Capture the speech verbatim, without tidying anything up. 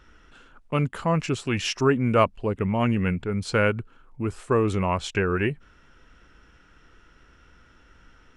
unconsciously straightened up like a monument and said, with frozen austerity,